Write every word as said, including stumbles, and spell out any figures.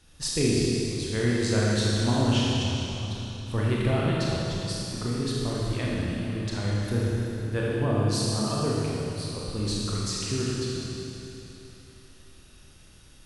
Vespasian was very desirous of demolishing Joppa, for he had gotten intelligence that the greatest part of the enemy had retired thither, that it was, on other accounts, a place of great security.